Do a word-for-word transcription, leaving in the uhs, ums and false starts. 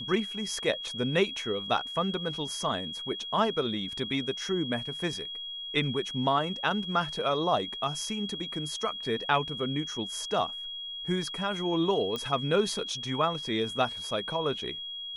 briefly sketch the nature of that fundamental science which I believe to be the true metaphysic, in which mind and matter alike are seen to be constructed out of a neutral stuff, whose causal laws have no such duality as that of psychology.